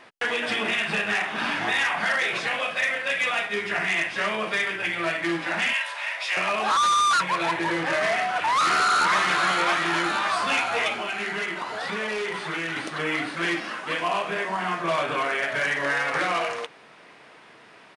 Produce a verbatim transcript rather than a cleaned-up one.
With two hands in there. Now, hurry. Show a favorite thing you like to do with your hands. Show a favorite thing you like to do with your hands. Show a thing you like to do with your hands. Sleep, big one, two, three. Sleep, sleep, sleep, sleep. Give all big round applause, audience. Big round applause.